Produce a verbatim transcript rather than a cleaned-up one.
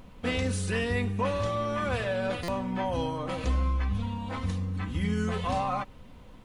We sing forevermore. You are